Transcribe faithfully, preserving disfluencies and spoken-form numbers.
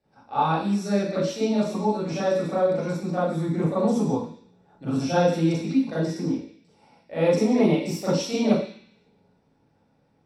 А из почтения субботы разрешается устраивать торжественную трапезу и пир в канун субботы. Разрешается есть и пить, пока не стемнеет. Тем не менее, из почтения